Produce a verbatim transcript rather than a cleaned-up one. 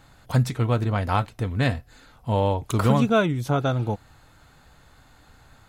관측 결과들이 많이 나왔기 때문에 어, 그 크기가 명확... 유사하다는 거.